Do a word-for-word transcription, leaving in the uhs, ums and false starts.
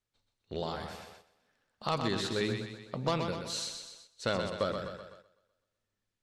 Life. Obviously, abundance sounds better.